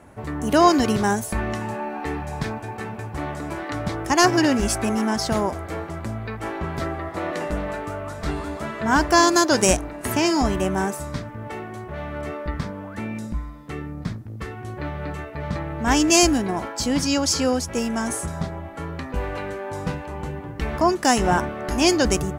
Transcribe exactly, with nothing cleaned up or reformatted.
色を塗ります。カラフルにしてみましょう。マーカーなどで線を入れます。マイネームの中字を使用しています。今回は粘土で立